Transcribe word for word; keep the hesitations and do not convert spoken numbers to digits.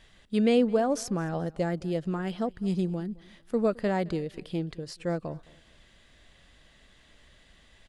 You may well smile at the idea of my helping anyone, for what could I do if it came to a struggle?